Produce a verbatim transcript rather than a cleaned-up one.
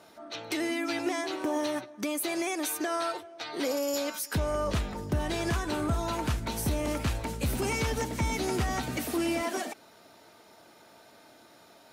Do you remember dancing in the snow? Lips cold, burning on our own. Said if we ever end up, if we ever